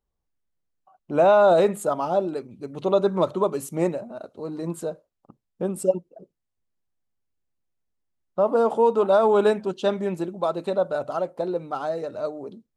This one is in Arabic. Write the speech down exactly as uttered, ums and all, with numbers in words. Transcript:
لا انسى يا معلم، البطولة دي مكتوبة باسمنا، هتقول لي انسى؟ انسى انت. طب خدوا الاول انتوا تشامبيونز ليج، وبعد كده بقى تعالى اتكلم معايا الاول.